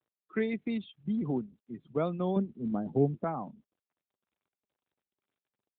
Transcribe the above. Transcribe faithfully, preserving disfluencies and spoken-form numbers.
Crayfish beehoon is well known in my hometown.